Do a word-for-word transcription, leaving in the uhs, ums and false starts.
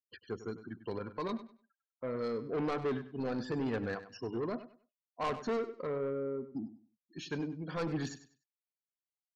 açıkçası kriptoları falan. Ee, onlar böyle bunu hani senin yerine yapmış oluyorlar. Artı e, işte hangi risk